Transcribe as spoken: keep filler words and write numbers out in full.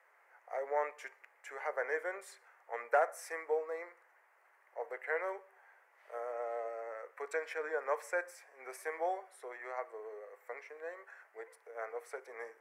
I want to, to have an event on that symbol name of the kernel, uh, potentially an offset in the symbol, so you have a function name with an offset in it